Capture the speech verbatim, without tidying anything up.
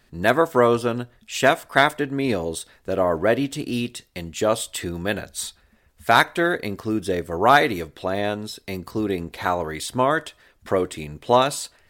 never frozen, chef-crafted meals that are ready to eat in just two minutes. Factor includes a variety of plans, including Calorie Smart, Protein Plus,